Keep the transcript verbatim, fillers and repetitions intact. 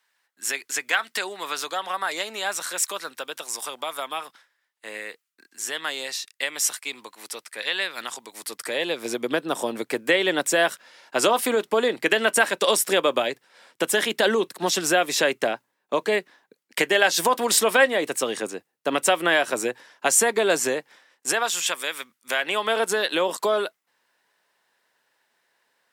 זה, זה גם תאום, אבל זו גם רמה. ייני אז אחרי סקוטלנד, אתה בטח זוכר, בא ואמר, אה, זה מה יש, הם משחקים בקבוצות כאלה, ואנחנו בקבוצות כאלה, וזה באמת נכון, וכדי לנצח, עזוב אפילו את פולין, כדי לנצח את אוסטריה בבית, אתה צריך התעלות, כמו של זהבי שהייתה, אוקיי? כדי להשוות מול סלובניה היית צריך את זה, את המצב נייח הזה, הסגל הזה, זה משהו שווה, ו- ואני אומר את זה לאורך כל...